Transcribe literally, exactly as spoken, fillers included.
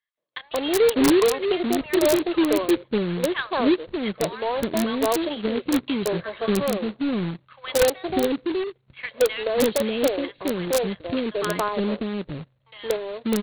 Immediately after the storm, Luke tells us that Martha welcomed Jesus into her home. Coincidence? There's no such thing as coincidence in the Bible. No.